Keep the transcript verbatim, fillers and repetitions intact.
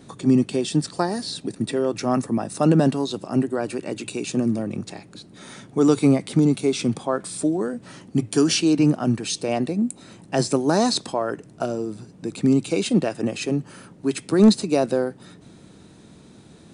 Communications class with material drawn from my Fundamentals of Undergraduate Education and Learning text. We're looking at Communication Part four, Negotiating Understanding, as the last part of the communication definition, which brings together